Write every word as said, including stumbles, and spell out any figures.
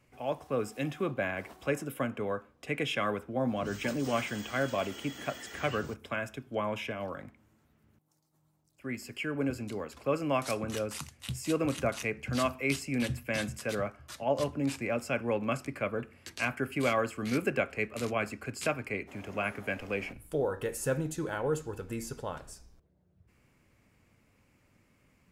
All clothes into a bag, place at the front door, take a shower with warm water, gently wash your entire body, keep cuts covered with plastic while showering. three. Secure windows and doors. Close and lock all windows, seal them with duct tape, turn off A C units, fans, et cetera. All openings to the outside world must be covered. After a few hours, remove the duct tape, otherwise you could suffocate due to lack of ventilation. four. Get seventy-two hours worth of these supplies.